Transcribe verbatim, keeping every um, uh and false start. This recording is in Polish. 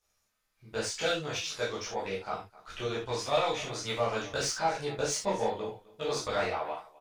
Bezczelność tego człowieka, który pozwalał się znieważać bezkarnie bez powodu, rozbrajała.